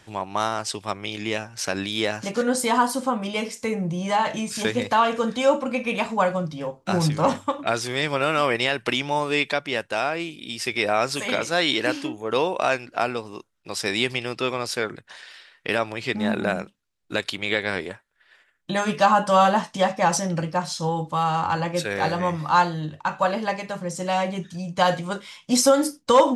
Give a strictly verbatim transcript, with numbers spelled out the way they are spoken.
Su mamá, su familia, salías. Le conocías a su familia extendida y si es que Sí, estaba ahí contigo porque quería jugar contigo. así Punto. mismo. Así mismo, no, no, venía el primo de Capiatá y, y se quedaba en su Sí. casa y era tu bro a, a los, no sé, diez minutos de conocerle. Era muy genial Ujú. la, la química que había. Le ubicas a todas las tías que hacen rica sopa, a la Sí. que, a la mam- al, a cuál es la que te ofrece la galletita, tipo, y son todos